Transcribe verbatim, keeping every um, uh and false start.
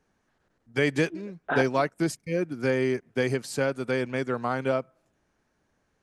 They didn't. They liked this kid. They they have said that they had made their mind up